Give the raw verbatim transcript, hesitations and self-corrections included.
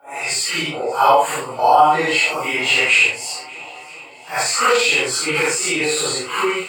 his people out from the bondage of the Egyptians. As Christians, we can see this was a pre